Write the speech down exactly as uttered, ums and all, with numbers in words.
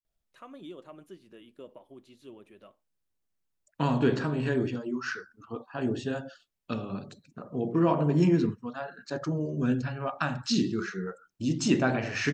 他们也有他们自己的一个保护机制，我觉得。哦，对，他们一些有些优势，比如说它有些呃，我不知道那个英语怎么说，它在中文它就说按季，就是一季大概是十